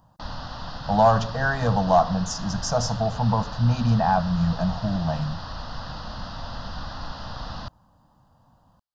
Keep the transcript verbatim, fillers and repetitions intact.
A large area of allotments is accessible from both Canadian Avenue and Hull Lane.